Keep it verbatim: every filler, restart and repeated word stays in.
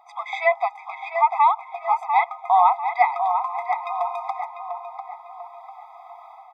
शिरकत लिखा था हसन और डैड।